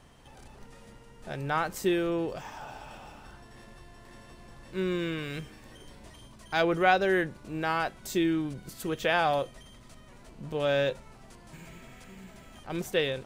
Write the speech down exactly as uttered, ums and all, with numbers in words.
And not to... Hmm... I would rather not to switch out, but I'm staying.